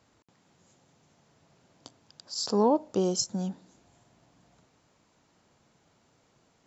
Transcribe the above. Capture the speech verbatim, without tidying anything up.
сло песни